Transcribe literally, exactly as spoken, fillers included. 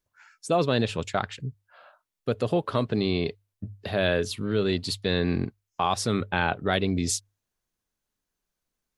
So that was my initial attraction. But the whole company has really just been awesome at writing these